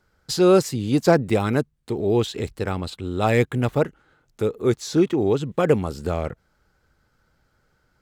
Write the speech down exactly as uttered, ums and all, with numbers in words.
سۄ ٲس ییٖژاہ دیانت تہٕ اوس احترامس لایق نفر تہٕ أتھۍ سۭتۍ اوس بڑٕ مزٕدار۔